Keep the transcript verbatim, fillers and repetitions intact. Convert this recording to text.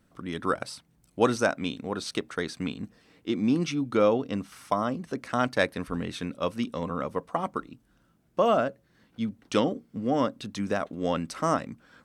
for the address. What does that mean? What does skip trace mean? It means you go and find the contact information of the owner of a property. But you don't want to do that one time.